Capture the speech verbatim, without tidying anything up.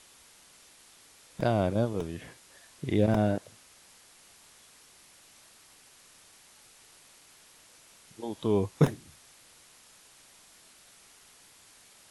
Caramba, bicho. E a. Voltou.